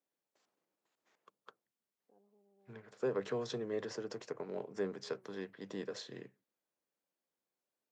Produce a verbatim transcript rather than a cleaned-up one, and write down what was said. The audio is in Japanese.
なんか例えば教授にメールする時とかも全部 ChatGPT だし